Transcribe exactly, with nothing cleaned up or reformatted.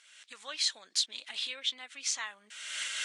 Your voice haunts me, I hear it in every sound.